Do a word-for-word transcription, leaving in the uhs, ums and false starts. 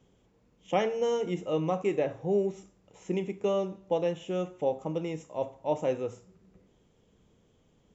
China is a market that holds significant potential for companies of all sizes